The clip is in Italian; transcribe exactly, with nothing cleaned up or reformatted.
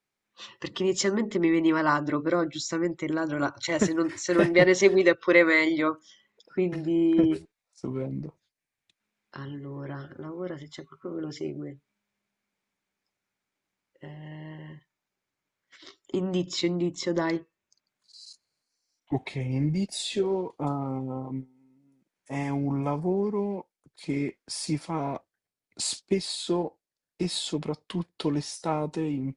Perché inizialmente mi veniva ladro, però giustamente il ladro, la- cioè se non, se non viene seguito è pure meglio. Quindi, Stupendo. allora, lavora se c'è qualcuno che lo segue. Eh, indizio, indizio, dai. Ok, indizio, ehm, è un lavoro che si fa spesso e soprattutto l'estate in